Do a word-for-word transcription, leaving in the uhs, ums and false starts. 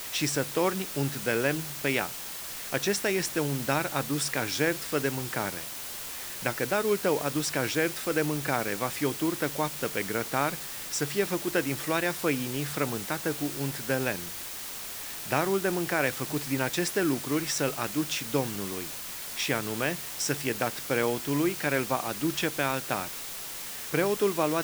și să torni unt de lemn pe ea. Acesta este un dar adus ca jertfă de mâncare. Dacă darul tău adus ca jertfă de mâncare va fi o turtă coaptă pe grătar, să fie făcută din floarea făinii, frământată cu unt de lemn. Darul de mâncare făcut din aceste lucruri să-l aduci Domnului, și anume să fie dat preotului care îl va aduce pe altar. Preotul va lua